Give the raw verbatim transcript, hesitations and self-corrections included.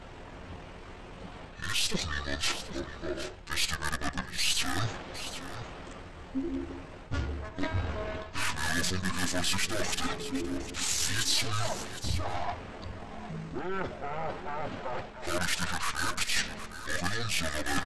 Habe ich dich erschreckt? Auch in unserer Welt